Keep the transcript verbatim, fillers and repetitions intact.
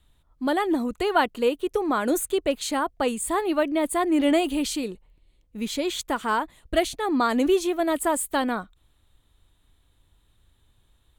मला नव्हते वाटले की तू माणुसकीपेक्षा पैसा निवडण्याचा निर्णय घेशील, विशेषतः प्रश्न मानवी जीवनाचा असताना.